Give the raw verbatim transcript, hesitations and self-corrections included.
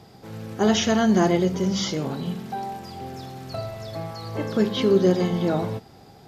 a lasciare andare le tensioni e poi chiudere gli occhi